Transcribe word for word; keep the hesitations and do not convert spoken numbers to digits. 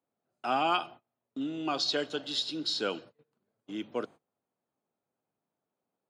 há uma certa distinção. E, portanto,